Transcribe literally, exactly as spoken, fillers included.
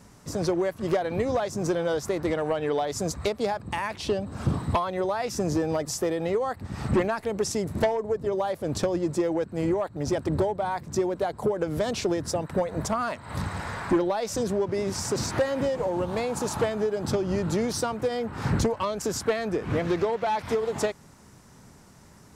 Or if you got a new license in another state, they're going to run your license. If you have action on your license in like the state of New York, you're not going to proceed forward with your life until you deal with New York. It means you have to go back and deal with that court eventually at some point in time. Your license will be suspended or remain suspended until you do something to unsuspend it. You have to go back, deal with the ticket.